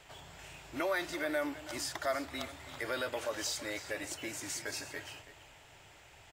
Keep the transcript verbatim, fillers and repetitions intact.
No antivenom is currently available for this snake that is species specific.